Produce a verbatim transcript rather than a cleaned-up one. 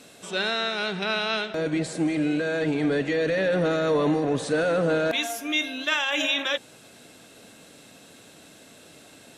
بسم الله مجراها ومرساها بسم الله مجراها